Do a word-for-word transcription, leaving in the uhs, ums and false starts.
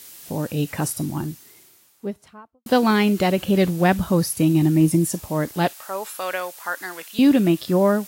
for a custom one. With top-of-the-line dedicated web hosting and amazing support, let ProPhoto partner with you to make your